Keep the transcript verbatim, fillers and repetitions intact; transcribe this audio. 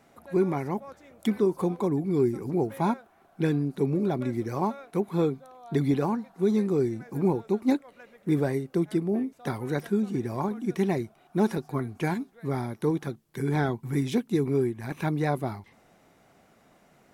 Với Maroc, chúng tôi không có đủ người ủng hộ Pháp, nên tôi muốn làm điều gì đó tốt hơn, điều gì đó với những người ủng hộ tốt nhất. Vì vậy, tôi chỉ muốn tạo ra thứ gì đó như thế này. Nó thật hoành tráng và tôi thật tự hào vì rất nhiều người đã tham gia vào.